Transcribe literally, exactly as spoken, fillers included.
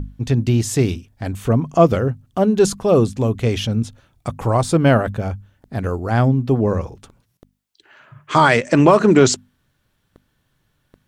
Washington, D C, and from other undisclosed locations across America and around the world. Hi, and welcome to a